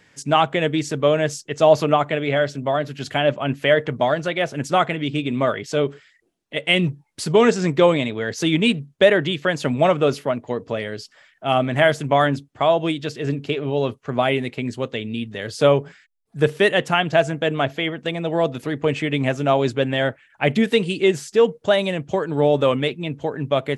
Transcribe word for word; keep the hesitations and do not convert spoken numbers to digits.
It's not going to be Sabonis. It's also not going to be Harrison Barnes, which is kind of unfair to Barnes, I guess. And it's not going to be Keegan Murray. So, and Sabonis isn't going anywhere. So you need better defense from one of those front court players. Um, and Harrison Barnes probably just isn't capable of providing the Kings what they need there. So the fit at times hasn't been my favorite thing in the world. The three-point shooting hasn't always been there. I do think he is still playing an important role, though, and making important buckets.